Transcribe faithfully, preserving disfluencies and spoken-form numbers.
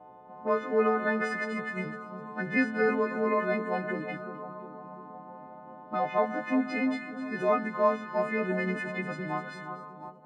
Now, how the two things is all because of your diminutive ability.